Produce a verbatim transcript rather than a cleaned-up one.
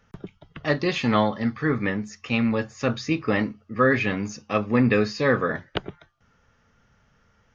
Additional improvements came with subsequent versions of Windows Server.